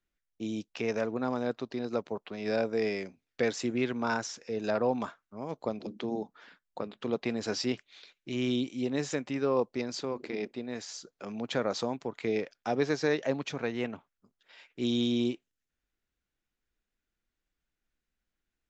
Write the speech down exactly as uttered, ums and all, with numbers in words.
y que de alguna manera tú tienes la oportunidad de percibir más el aroma, ¿no? Cuando tú, cuando tú lo tienes así. Y, y en ese sentido pienso que tienes eh, mucha razón porque a veces hay, hay mucho relleno. Y